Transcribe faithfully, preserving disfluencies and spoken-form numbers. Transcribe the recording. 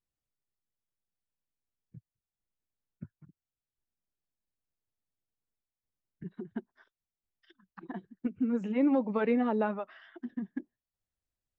نازلين مجبرين على اللعبة.